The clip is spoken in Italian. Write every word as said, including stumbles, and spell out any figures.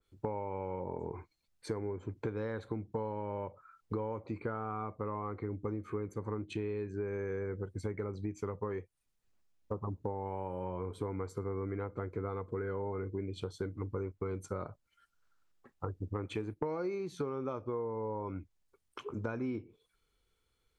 un po' siamo sul tedesco, un po' gotica, però anche un po' di influenza francese, perché sai che la Svizzera poi è stata un po', insomma, è stata dominata anche da Napoleone, quindi c'è sempre un po' di influenza anche francese. Poi sono andato da lì